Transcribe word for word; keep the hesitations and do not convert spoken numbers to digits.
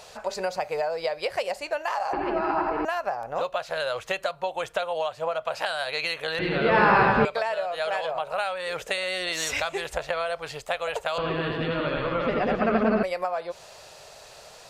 pues se nos ha quedado ya vieja y ha sido nada, nada, ¿no? No pasa nada, usted tampoco está como la semana pasada, ¿qué quiere que le diga? Ya, ¿no? Sí, claro, ya claro. Una voz más grave, usted, en cambio esta semana pues está con esta voz. Me llamaba yo.